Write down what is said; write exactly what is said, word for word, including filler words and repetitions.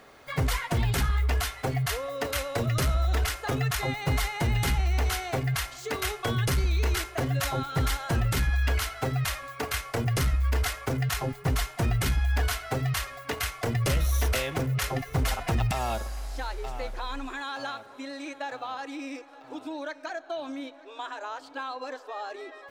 शाहिस्ते खान म्हणाला दिल्ली दरबारी, हुजूर करतो मी महाराष्ट्रावर स्वारी.